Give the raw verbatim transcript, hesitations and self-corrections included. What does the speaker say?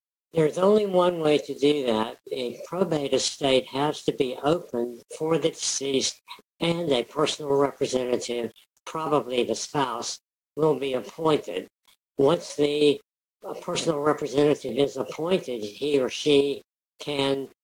There's only one way to do that. A probate estate has to be opened for the deceased, and a personal representative, probably the spouse, will be appointed. Once the personal representative is appointed, he or she can